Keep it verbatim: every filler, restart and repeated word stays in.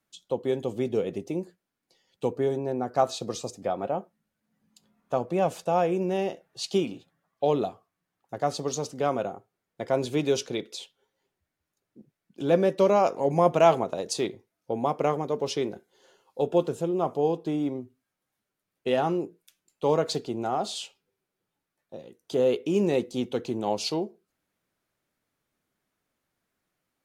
το οποίο είναι το video editing, το οποίο είναι να κάθεσαι μπροστά στην κάμερα, τα οποία αυτά είναι skill, όλα. Να κάθεσαι μπροστά στην κάμερα, να κάνεις video scripts. Λέμε τώρα ομά πράγματα, έτσι. Ομά πράγματα όπως είναι. Οπότε θέλω να πω ότι εάν τώρα ξεκινάς και είναι εκεί το κοινό σου,